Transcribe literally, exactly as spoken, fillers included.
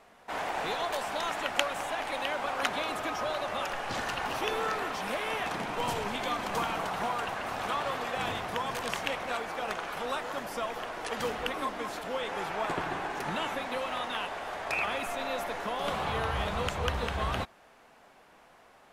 He almost lost it for a second there, but regains control of the puck. Huge hit! Whoa, he got rattled hard. Not only that, he dropped the stick. Now he's got to collect himself and go pick up his twig as well. Nothing doing on that. Icing is the call here, and those winded bodies.